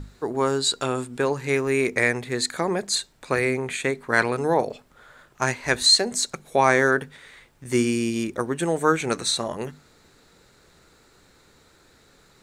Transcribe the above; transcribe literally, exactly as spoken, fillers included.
Was of Bill Haley and his Comets playing Shake, Rattle, and Roll. I have since acquired the original version of the song,